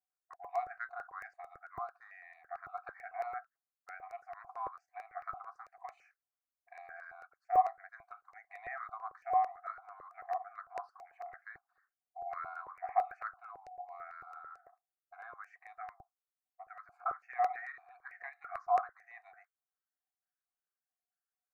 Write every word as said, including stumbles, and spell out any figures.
والله دي فكرة كويسة. أنا دلوقتي محلات الهدايا بقت غير زمان خالص، تلاقي المحل مثلا تخش آه بتدفعلك ميتين تلتمية جنيه ويدوبك شعر ودقن ويقول لك أعمل لك ماسك ومش عارف إيه، والمحل شكله روش كده، وأنت ما تفهمش يعني إيه حكاية الأسعار الجديدة دي.